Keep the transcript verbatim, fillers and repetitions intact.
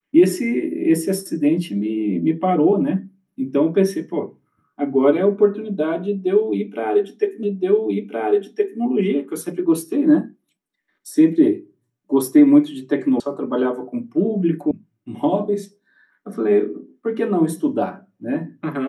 E esse, esse acidente me, me parou, né? Então eu pensei, pô, agora é a oportunidade de eu ir para a área de tec... de eu ir para a área de tecnologia, que eu sempre gostei, né? Sempre gostei muito de tecnologia, só trabalhava com público, móveis. Eu falei, por que não estudar, né? Uhum.